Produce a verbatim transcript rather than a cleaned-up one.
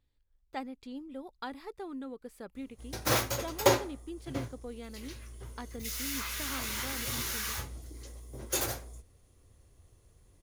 తన టీంలో అర్హత ఉన్న ఒక సభ్యుడికి ప్రమోషన్ ఇప్పించలేకపోయానని అతనికి నిస్సహాయంగా అనిపించింది.